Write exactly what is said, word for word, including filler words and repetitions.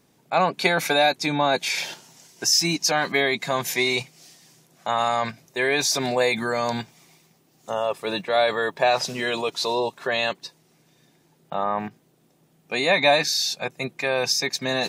I don't care for that too much. The seats aren't very comfy. Um, there is some leg room uh, for the driver. Passenger looks a little cramped. Um, but yeah, guys, I think uh, six minute